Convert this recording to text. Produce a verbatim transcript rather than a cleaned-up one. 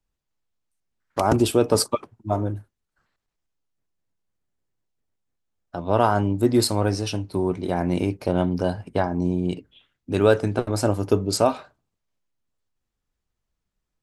وعندي شوية تاسكات بعملها. عبارة عن فيديو سمرايزيشن تول. يعني ايه الكلام ده؟ يعني دلوقتي انت مثلا في طب، صح؟